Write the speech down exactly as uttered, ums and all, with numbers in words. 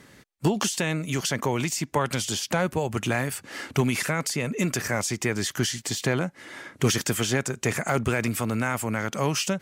Bolkestein joeg zijn coalitiepartners de stuipen op het lijf door migratie en integratie ter discussie te stellen, door zich te verzetten tegen uitbreiding van de NAVO naar het oosten